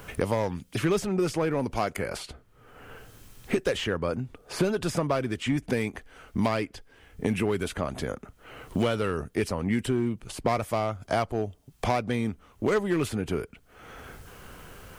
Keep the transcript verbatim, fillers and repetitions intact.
If um if you're listening to this later on the podcast, hit that share button. Send it to somebody that you think might enjoy this content, whether it's on YouTube, Spotify, Apple, Podbean, wherever you're listening to it.